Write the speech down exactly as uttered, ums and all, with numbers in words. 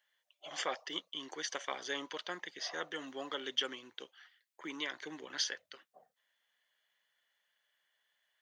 Infatti, in questa fase è importante che si abbia un buon galleggiamento, quindi anche un buon assetto.